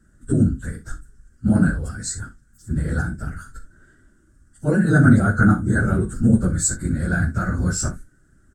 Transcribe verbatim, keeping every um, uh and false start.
tunteita, monenlaisia, ne eläintarhat. Olen elämäni aikana vieraillut muutamissakin eläintarhoissa.